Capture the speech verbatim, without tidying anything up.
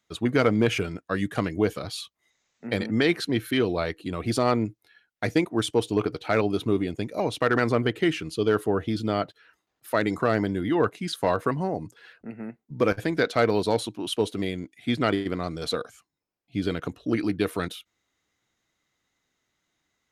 we've got a mission. Are you coming with us? Mm-hmm. And it makes me feel like, you know, he's on, I think we're supposed to look at the title of this movie and think, oh, Spider-Man's on vacation. So therefore he's not fighting crime in New York. He's far from home. Mm-hmm. But I think that title is also supposed to mean he's not even on this earth. He's in a completely different